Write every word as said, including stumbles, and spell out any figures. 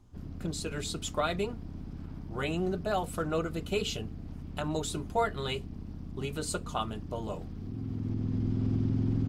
Consider subscribing, ringing the bell for notification, and most importantly, leave us a comment below.